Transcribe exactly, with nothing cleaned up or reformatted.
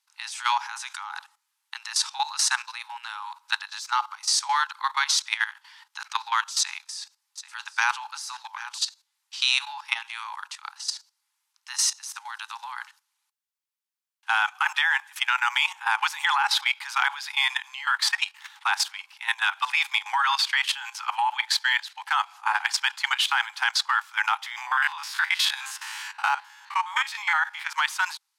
Israel has a God, and this whole assembly will know that it is not by sword or by spear that the Lord saves. For the battle is the Lord's. He will hand you over to us. This is the word of the Lord. Um, I'm Darren, if you don't know me. I wasn't here last week because I was in New York City last week. And uh, believe me, more illustrations of all we experienced will come. I, I spent too much time in Times Square for there not to be more illustrations. Uh, but we went to New York because my son's